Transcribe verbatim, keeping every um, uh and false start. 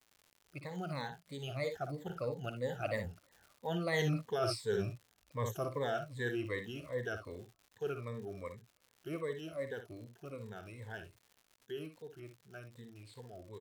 बिथांमोनहा दिनैहाय खाबुफोरखौ मोननो हादों। अनलाइन क्लासजों मास्टारफोरा जेरैबायदि आयदाखौ फोरोंनांगौमोन बेबायदि आयदाखौ फोरोंनानैहाय बे कभिड नाइनटिननि समावबो